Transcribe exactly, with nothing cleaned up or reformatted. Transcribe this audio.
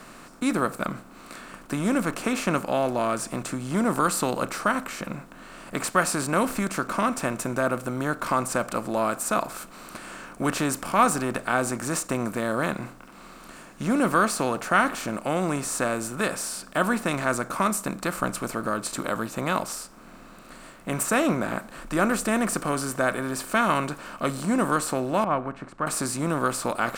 either of them. The unification of all laws into universal attraction expresses no future content in that of the mere concept of law itself, which is posited as existing therein. Universal attraction only says this: everything has a constant difference with regards to everything else. In saying that, the understanding supposes that it is found a universal law which expresses universal actuality.